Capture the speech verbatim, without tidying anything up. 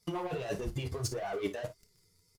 una variedad de tipos de hábitat